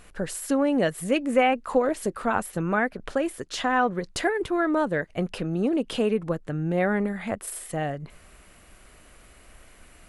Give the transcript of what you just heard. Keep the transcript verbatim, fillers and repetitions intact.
Pursuing a zigzag course across the marketplace, the child returned to her mother and communicated what the mariner had said.